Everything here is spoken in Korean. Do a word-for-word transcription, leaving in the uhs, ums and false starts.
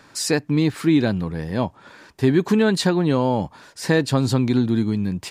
Set Me Free란 노래예요. 데뷔 구 년 차군요. 새 전성기를 누리고 있는